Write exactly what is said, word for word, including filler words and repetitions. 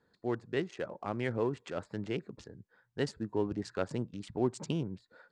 Sports Biz Show. I'm your host, Justin Jacobson. This week we'll be discussing esports teams.